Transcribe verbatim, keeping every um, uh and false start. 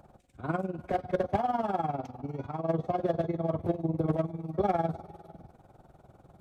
angkat ke depan, dihalau saja tadi nomor punggung delapan belas.